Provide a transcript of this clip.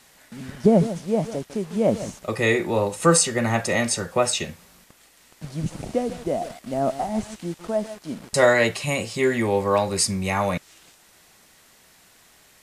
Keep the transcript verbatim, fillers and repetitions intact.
Yes, yes, I said yes. Okay, well, first you're gonna have to answer a question. You said that. Now ask your question. Sorry, I can't hear you over all this meowing.